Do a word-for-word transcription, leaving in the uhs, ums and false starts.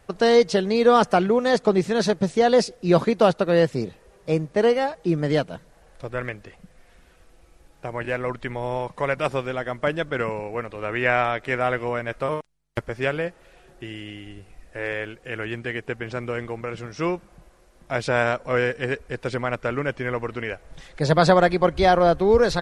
Chelniro, hasta el lunes, condiciones especiales y ojito a esto que voy a decir, entrega inmediata. Totalmente. Estamos ya en los últimos coletazos de la campaña, pero bueno, todavía queda algo en estos especiales y el, el oyente que esté pensando en comprarse un sub, a esa, esta semana hasta el lunes tiene la oportunidad. Que se pase por aquí por Kia Rueda Tour, esa